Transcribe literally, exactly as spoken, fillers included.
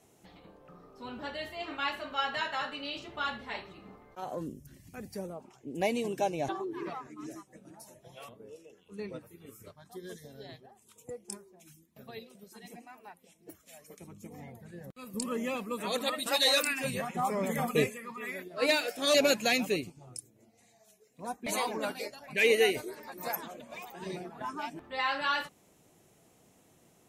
सोनभद्र से हमारे संवाददाता दिनेश उपाध्याय की। अरे चलो नहीं नहीं उनका नहीं दूर रहिए आप लोग और पीछे जाइए थोड़ा बस लाइन से जाइए जाइए। प्रयागराज